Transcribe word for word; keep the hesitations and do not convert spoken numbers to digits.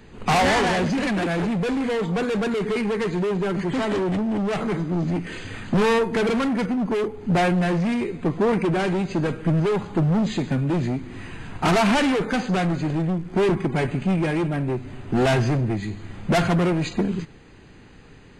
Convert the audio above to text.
او راځي کنه راځي بلې اوس بلې بلې کوي ځکه چې ډېر خوشاله و موږ واخیستو. نو قدرمن کتونکو دا نازي په کور کې دا دی چې د پنځه وخت لمونځ چې کوم دی هغه هر یو کس باندې چې د کور کې پاتې کېږي هغې باندې لازم دی. دا خبره رښتیا ده.